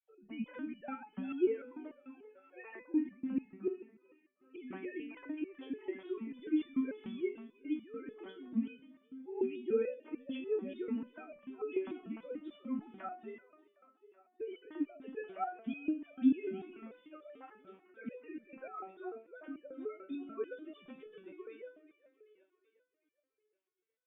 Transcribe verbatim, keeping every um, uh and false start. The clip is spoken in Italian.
di capitati erano reconditivi, imperialisti successo migliori scenografie, migliori costumi o migliori attrici o miglior montaggio, le quali di solito sono montate per ripresentare i personaggi, capire di cosa stia parlando, per mettere in risalto la candidatura in quella specifica categoria.